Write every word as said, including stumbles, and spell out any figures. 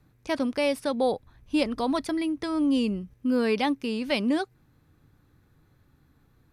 Theo thống kê sơ bộ, hiện có một trăm lẻ bốn nghìn người đăng ký về nước.